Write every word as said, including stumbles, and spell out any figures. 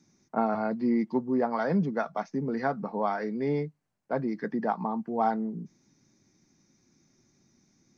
Uh, di kubu yang lain juga pasti melihat bahwa ini tadi ketidakmampuan